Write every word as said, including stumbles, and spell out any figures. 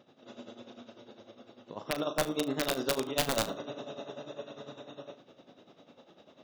وخلق منها زوجها